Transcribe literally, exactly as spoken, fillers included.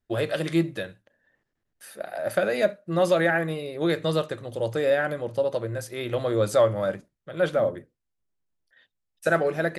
وهيبقى غالي جدا. ف- فديت نظر يعني وجهة نظر تكنوقراطية يعني مرتبطة بالناس ايه اللي هم بيوزعوا الموارد، ملناش دعوة بيها. بس انا بقولها لك